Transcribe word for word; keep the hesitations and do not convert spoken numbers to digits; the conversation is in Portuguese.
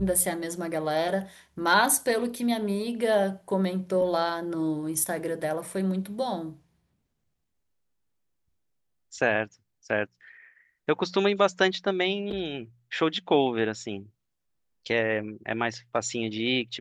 ainda se é a mesma galera, mas pelo que minha amiga comentou lá no Instagram dela, foi muito bom. Certo, certo. Eu costumo ir bastante também em show de cover, assim, que é, é mais facinho de ir,